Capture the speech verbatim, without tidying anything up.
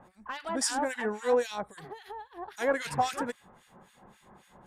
I went this is going to be really awkward. I got to go talk to the...